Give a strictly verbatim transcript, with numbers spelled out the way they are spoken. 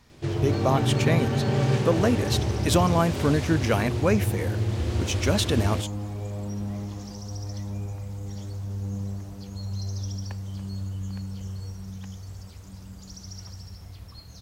Big box chains. The latest is online furniture giant Wayfair, which just announced